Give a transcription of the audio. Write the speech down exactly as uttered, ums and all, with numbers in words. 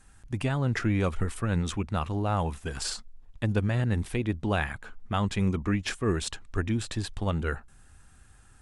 The gallantry of her friends would not allow of this, and the man in faded black, mounting the breach first, produced his plunder.